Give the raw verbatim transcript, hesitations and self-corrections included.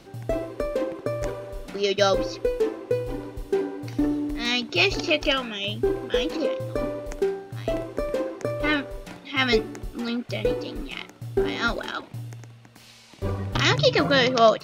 Weirdos. I guess check out my my channel. I have, haven't linked anything yet, but oh well. I don't think I'm gonna hold